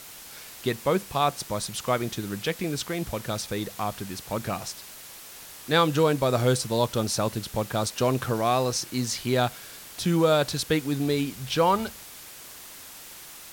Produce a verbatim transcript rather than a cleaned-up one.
Get both parts by subscribing to the Rejecting the Screen podcast feed after this podcast. Now I'm joined by the host of the Locked On Celtics podcast. John Karalis is here to uh, to speak with me. John,